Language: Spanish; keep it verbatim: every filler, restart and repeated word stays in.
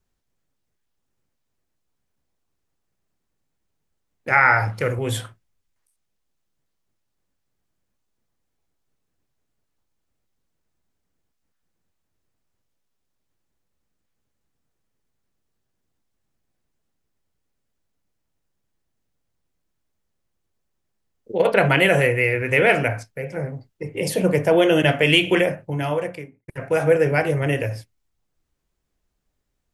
Ah, qué orgullo. U otras maneras de, de- de verlas. Eso es lo que está bueno de una película, una obra que la puedas ver de varias maneras.